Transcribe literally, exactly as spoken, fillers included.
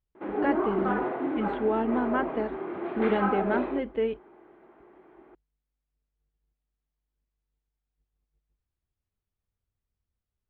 cátedra en su alma mater durante más de te